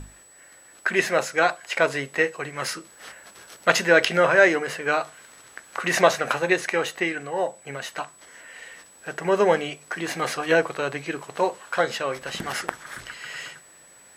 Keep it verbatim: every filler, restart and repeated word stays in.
クリスマスが近づいております。街では気の早いお店がクリスマスの飾り付けをしているのを見ました。ともどもにクリスマスを祝うことができることを感謝をいたします。